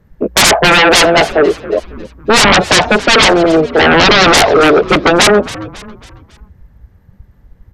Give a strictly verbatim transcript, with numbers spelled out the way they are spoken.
para que venga una solución. Y en el caso del administrador o que tengan